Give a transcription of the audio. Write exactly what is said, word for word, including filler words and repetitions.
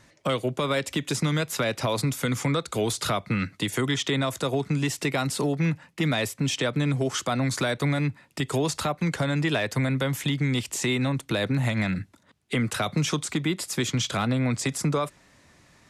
Europaweit gibt es nur mehr zweitausendfünfhundert Großtrappen. Die Vögel stehen auf der roten Liste ganz oben. Die meisten sterben in Hochspannungsleitungen. Die Großtrappen können die Leitungen beim Fliegen nicht sehen und bleiben hängen. Im Trappenschutzgebiet zwischen Stranning und Sitzendorf